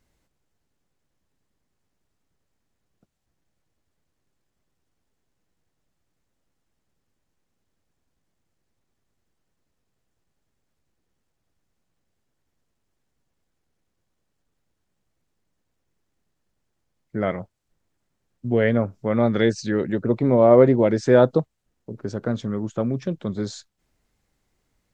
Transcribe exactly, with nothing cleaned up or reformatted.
Claro. Bueno, bueno, Andrés, yo, yo creo que me voy a averiguar ese dato, porque esa canción me gusta mucho, entonces